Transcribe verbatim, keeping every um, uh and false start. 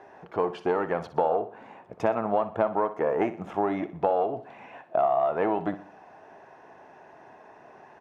coach there against Bow. ten and one Pembroke, eight and three Bow. Uh, they will be